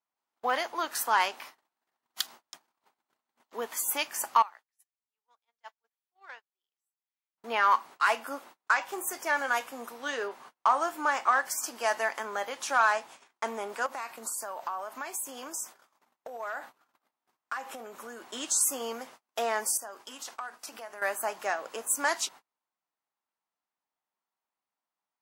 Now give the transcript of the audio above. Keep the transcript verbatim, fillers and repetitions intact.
what it looks like with six arcs. You will end up with four of these. Now, I, gl I can sit down and I can glue all of my arcs together and let it dry, and then go back and sew all of my seams, or I can glue each seam and sew each arc together as I go. It's much